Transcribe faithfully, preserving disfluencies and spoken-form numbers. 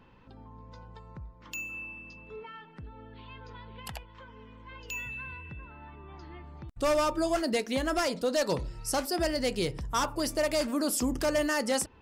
तो अब आप लोगों ने देख लिया ना भाई। तो देखो सबसे पहले देखिए आपको इस तरह का एक वीडियो शूट कर लेना है। जैसे